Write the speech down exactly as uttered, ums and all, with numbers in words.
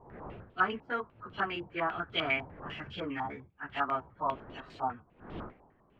Faint o gwpaneidiau o de a chacennau a gafodd pob person?